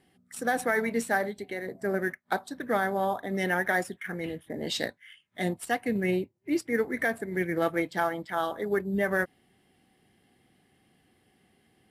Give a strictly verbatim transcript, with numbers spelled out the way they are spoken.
So that's why we decided to get it delivered up to the drywall, and then our guys would come in and finish it. And secondly, these beautiful, we've got some really lovely Italian tile. It would never